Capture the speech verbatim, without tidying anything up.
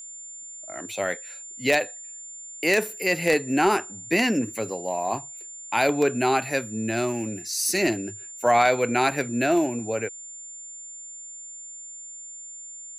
I'm sorry. Yet, if it had not been for the law, I would not have known sin, for I would not have known what it